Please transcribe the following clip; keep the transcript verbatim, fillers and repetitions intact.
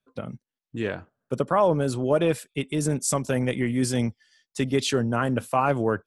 done. Yeah. But the problem is, what if it isn't something that you're using to get your nine to five work